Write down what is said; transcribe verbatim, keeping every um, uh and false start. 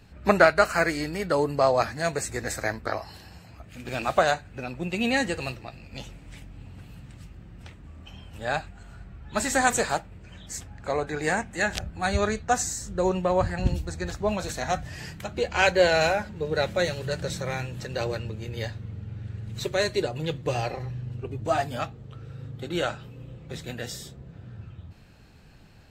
Mendadak hari ini daun bawahnya besgenes rempel. Dengan apa ya? Dengan gunting ini aja teman-teman. Nih. Ya. Masih sehat-sehat. Kalau dilihat ya, mayoritas daun bawah yang besgenes buang masih sehat. Tapi ada beberapa yang udah terserang cendawan begini ya. Supaya tidak menyebar lebih banyak. Jadi ya, besgenes